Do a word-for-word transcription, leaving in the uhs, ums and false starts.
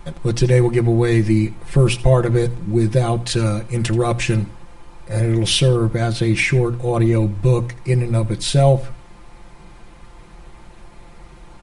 But today we'll give away the first part of it without uh, interruption, and it'll serve as a short audio book in and of itself.